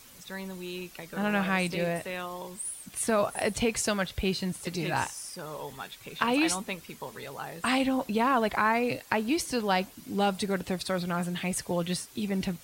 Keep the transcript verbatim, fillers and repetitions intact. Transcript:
during the week. I go I don't to know how you do it. Sales. So it takes so much patience to it do takes that. So much patience. I, used, I don't think people realize. I don't. Yeah. Like I, I used to like love to go to thrift stores when I was in high school, just even to